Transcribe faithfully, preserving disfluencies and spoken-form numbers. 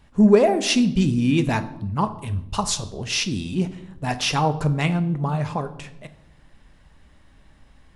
Whoe'er she be, that not impossible she, that shall command my heart,